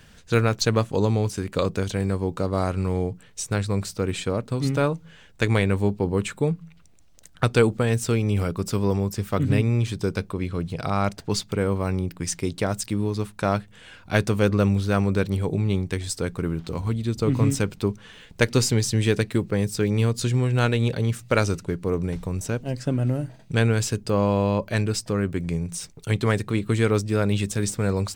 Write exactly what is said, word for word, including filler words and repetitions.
Zrovna třeba v Olomouci teďka otevřeli novou kavárnu Snaž Long Story Short Hostel, hmm. tak mají novou pobočku. A to je úplně něco jiného, jako co v Olomouci fakt mm-hmm. není, že to je takový hodně art, posprejovaný, takový skejťácký v uvozovkách a je to vedle muzea moderního umění, takže se to jako kdyby do toho hodí do toho mm-hmm. konceptu. Tak to si myslím, že je taky úplně něco jiného, což možná není ani v Praze takový podobný koncept. A jak se jmenuje? Jmenuje se to End of Story Begins. Oni to mají takový jakože rozdělený, že celý se jmenuje Long